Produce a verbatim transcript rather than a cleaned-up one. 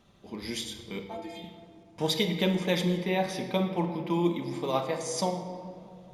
juste euh, un défi. Pour ce qui est du camouflage militaire, c'est comme pour le couteau, il vous faudra faire cent